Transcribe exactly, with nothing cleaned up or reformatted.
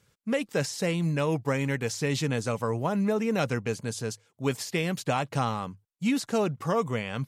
Make the same no-brainer decision as over one million other businesses with Stamps dot com. Use code PROGRAM